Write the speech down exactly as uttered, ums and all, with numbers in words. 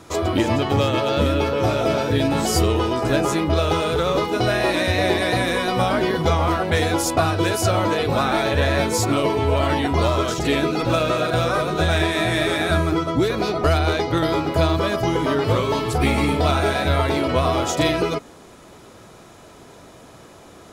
In the blood, in the soul cleansing blood of the Lamb, are your garments spotless, are they white as snow? Are you washed in the blood of the Lamb? When the bridegroom cometh, will your robes be white? Are you washed in the